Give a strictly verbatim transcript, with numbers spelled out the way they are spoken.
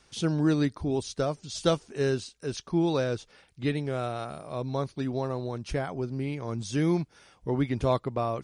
some really cool stuff. Stuff as as cool as getting a, a monthly one-on-one chat with me on Zoom, where we can talk about